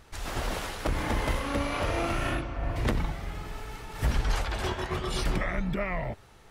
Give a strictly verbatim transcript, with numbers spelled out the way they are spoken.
Stand down.